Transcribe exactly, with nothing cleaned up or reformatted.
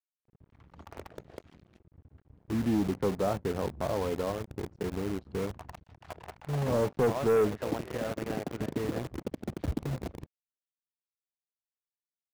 You need to come back and help Highway, dog. Can't say no to stuff. Oh, fuck no.